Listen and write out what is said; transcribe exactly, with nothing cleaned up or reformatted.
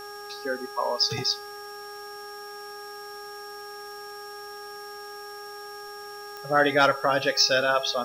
security policies. I've already got a project set up, so I'm